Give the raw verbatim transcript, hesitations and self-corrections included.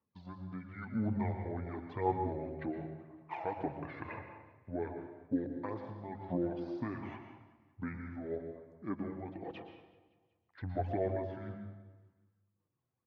زندگی او نهایتا با آنجا ختم بشه و با عزم راسخ به این راه ادامه داد. چون مخامسی